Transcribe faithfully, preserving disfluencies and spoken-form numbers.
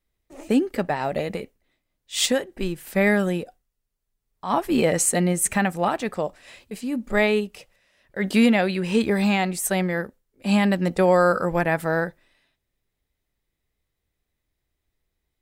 think about it, it should be fairly obvious and is kind of logical. If you break or, you know, you hit your hand, you slam your hand in the door or whatever,